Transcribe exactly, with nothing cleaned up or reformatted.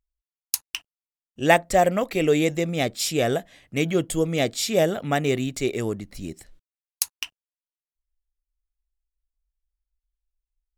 Laktar nokelo yedhe mia achiel ne jotuo mia achiel ma ne rite e od thieth.